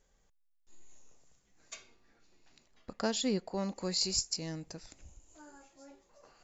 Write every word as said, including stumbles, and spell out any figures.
покажи иконку ассистентов